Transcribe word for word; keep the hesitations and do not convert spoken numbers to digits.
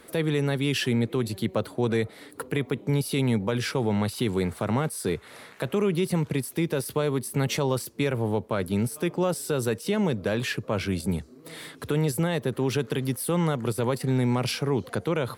ставили новейшие методики и подходы к преподнесению большого массива информации, которую детям предстоит осваивать сначала с первого по одиннадцатый класс, а затем и дальше по жизни. Кто не знает, это уже традиционный образовательный маршрут, который охватывает